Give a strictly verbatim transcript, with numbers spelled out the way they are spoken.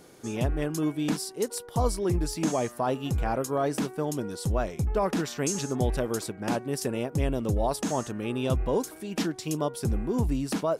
In the Ant-Man movies, it's puzzling to see why Feige categorized the film in this way. Doctor Strange in the Multiverse of Madness and Ant-Man and the Wasp: Quantumania both feature team-ups in the movies, but